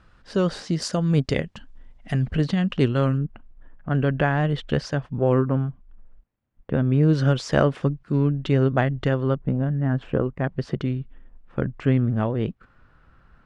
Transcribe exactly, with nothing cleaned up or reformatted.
So she submitted and presently learned, under dire stress of boredom, to amuse herself a good deal by developing a natural capacity for dreaming awake.